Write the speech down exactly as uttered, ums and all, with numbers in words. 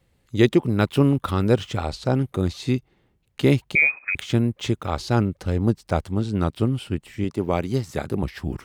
ییٚتیُک نَژُن خانٛدر چھِ آسان کٲنٛسہِ کینٛہہ کینٛہہ فنکشن چھِکھ آسان تھٲومٕژ تَتھ منٛز نَژُن سُہ تہِ چھُ ییٚتہِ واریاہ زیادٕ مشہوٗر۔